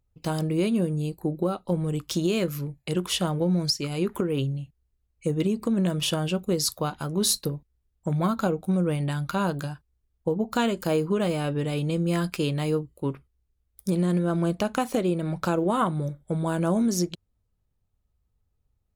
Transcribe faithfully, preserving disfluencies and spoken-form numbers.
entando y'enyonyi kugwa omuri Kiev erikushangwa omunsi ya Ukraine ebiri ikumi na mushanju okwezi kwa Augusito omwaka rukumi rwenda nkaaga obu kare Kaihura yabaire aine emyaka ena y'obukuru. Nyina nibamweta Catherine Mukarwamo, omwana w'omuzigi